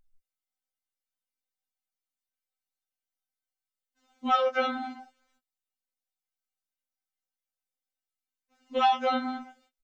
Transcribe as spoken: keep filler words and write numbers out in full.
Welcome. Welcome.